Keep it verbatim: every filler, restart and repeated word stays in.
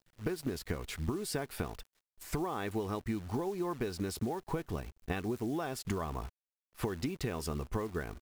Business coach Bruce Eckfeldt. Thrive will help you grow your business more quickly and with less drama. For details on the program,